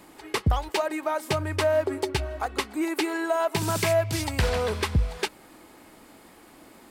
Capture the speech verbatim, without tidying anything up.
Come for the verse for me, baby. I could give you love for my baby, oh.